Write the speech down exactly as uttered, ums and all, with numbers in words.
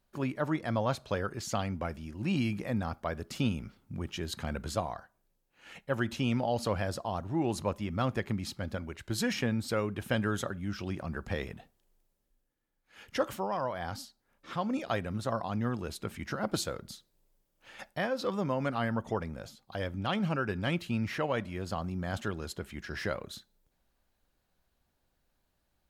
Every M L S player is signed by the league and not by the team, which is kind of bizarre. Every team also has odd rules about the amount that can be spent on which position, so defenders are usually underpaid. Chuck Ferraro asks, how many items are on your list of future episodes? As of the moment I am recording this, I have nine hundred nineteen show ideas on the master list of future shows.